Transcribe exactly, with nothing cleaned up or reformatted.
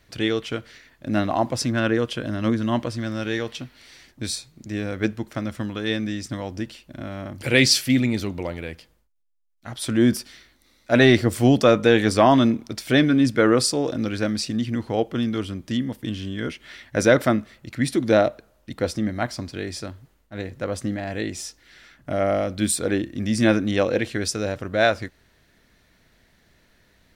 het regeltje, en dan een aanpassing van een regeltje, en dan nog eens een aanpassing van een regeltje. Dus die wetboek van de Formule één die is nogal dik. Uh... Racefeeling is ook belangrijk. Absoluut. Allee, je voelt dat ergens aan. En het vreemde is bij Russell, en daar is hij misschien niet genoeg geholpen in door zijn team of ingenieur. Hij zei ook van, ik wist ook dat ik was niet met Max aan het racen. Allee, dat was niet mijn race. Uh, dus allee, in die zin had het niet heel erg geweest dat hij voorbij had gekomen.